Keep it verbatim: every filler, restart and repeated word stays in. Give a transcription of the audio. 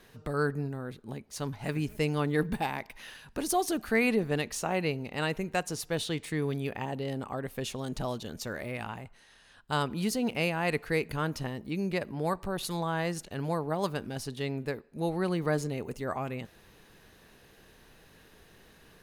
burden or like some heavy thing on your back, but it's also creative and exciting. And I think that's especially true when you add in artificial intelligence or A I. Um, using A I to create content, you can get more personalized and more relevant messaging that will really resonate with your audience.